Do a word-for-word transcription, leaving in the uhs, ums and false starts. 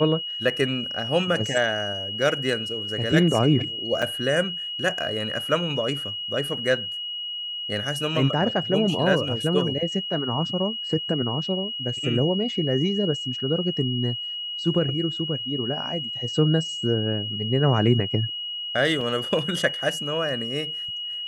والله. لكن هم بس كجارديانز اوف ذا كتيم جالاكسي ضعيف. وافلام، لا يعني افلامهم ضعيفه ضعيفه بجد. يعني حاسس ان هم انت ما عارف افلامهم، لهمش اه لازمه افلامهم اللي وسطهم. هي ستة من عشرة، ستة من عشرة، بس اللي امم. هو ماشي لذيذة، بس مش لدرجة ان سوبر هيرو سوبر هيرو، لا عادي تحسهم ناس آه، مننا وعلينا كده. ايوه انا بقول لك حاسس ان هو يعني ايه،